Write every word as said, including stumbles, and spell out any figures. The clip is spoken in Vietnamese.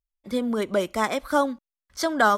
thêm mười bảy ca ép không, trong đó